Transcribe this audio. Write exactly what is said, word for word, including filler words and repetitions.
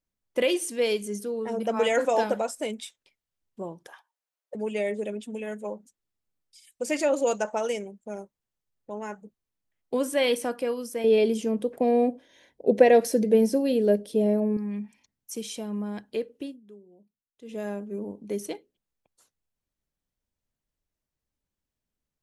três vezes o A da mulher volta Bioacetano. bastante. Volta. A mulher, geralmente a mulher volta. Você já usou a da Paleno pra pomada? Usei, só que eu usei ele junto com o peróxido de benzoíla, que é um... se chama Epiduo. Tu já viu desse?